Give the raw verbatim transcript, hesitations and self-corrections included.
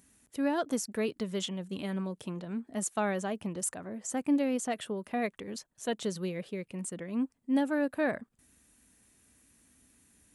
Throughout this great division of the animal kingdom, as far as I can discover, secondary sexual characters, such as we are here considering, never occur.